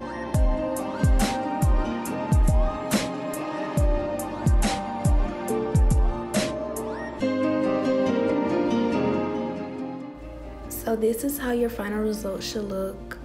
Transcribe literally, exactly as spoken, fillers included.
So this is how your final result should look.